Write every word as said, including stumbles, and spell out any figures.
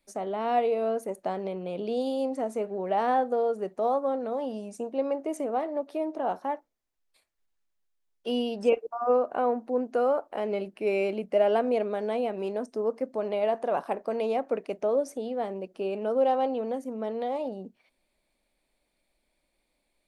salarios, están en el I M S S, asegurados, de todo, ¿no? Y simplemente se van, no quieren trabajar. Y llegó a un punto en el que literal a mi hermana y a mí nos tuvo que poner a trabajar con ella porque todos se iban, de que no duraban ni una semana y